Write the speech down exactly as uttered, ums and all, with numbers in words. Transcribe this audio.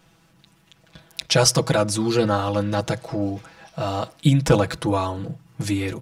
častokrát zúžená len na takú uh, intelektuálnu vieru.